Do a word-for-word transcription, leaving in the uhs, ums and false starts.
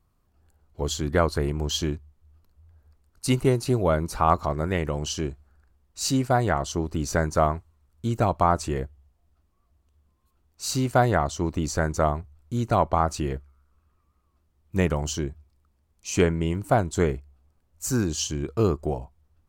我是廖哲一牧师。今天经文查考的内容是西番雅书第三章一到八节。西番雅书第三章一到八节内容是选民犯罪，自食恶果，